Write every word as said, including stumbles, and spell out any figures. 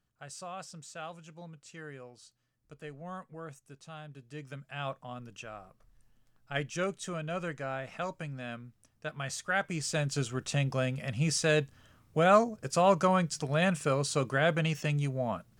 I saw some salvageable materials, but they weren't worth the time to dig them out on the job. I joked to another guy helping them that my scrappy senses were tingling, and he said, well, it's all going to the landfill, so grab anything you want.